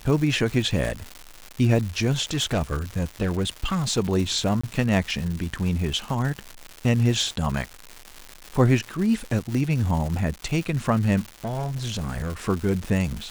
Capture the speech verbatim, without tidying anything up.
Toby shook his head. He had just discovered that there was possibly some connection between his heart and his stomach, for his grief at leaving home had taken from him all desire for good things.